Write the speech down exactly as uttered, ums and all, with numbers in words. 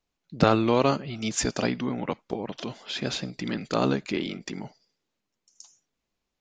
Da allora inizia tra i due un rapporto, sia sentimentale che intimo.